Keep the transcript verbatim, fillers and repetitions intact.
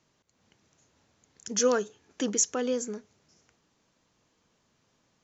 джой ты бесполезна